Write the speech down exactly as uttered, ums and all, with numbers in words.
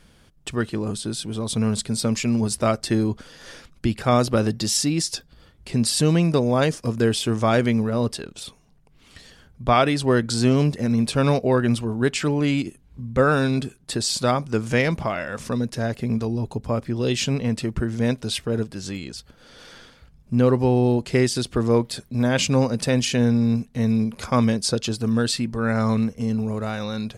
tuberculosis, it was also known as consumption, was thought to be caused by the deceased consuming the life of their surviving relatives. Bodies were exhumed and internal organs were ritually burned to stop the vampire from attacking the local population and to prevent the spread of disease. Notable cases provoked national attention and comment, such as the Mercy Brown in Rhode Island